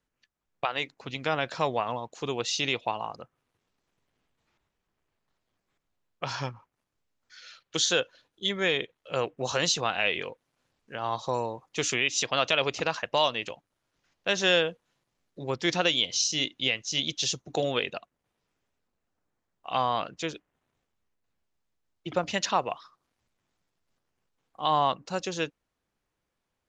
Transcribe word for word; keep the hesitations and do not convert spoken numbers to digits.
把那个苦尽甘来看完了，哭得我稀里哗啦的。不是因为呃，我很喜欢 I U，然后就属于喜欢到家里会贴他海报那种，但是我对他的演戏演技一直是不恭维的啊，就是一般偏差吧啊，他就是